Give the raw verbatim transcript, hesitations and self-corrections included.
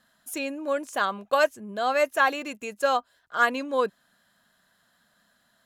Scene म्हूण सामकोच नवे चाली रीतीचो आनी मोद.